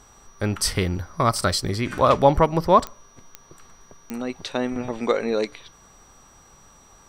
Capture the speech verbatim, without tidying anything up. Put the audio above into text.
And tin. Oh, that's nice and easy. What, one problem with what? Nighttime. I haven't got any, like,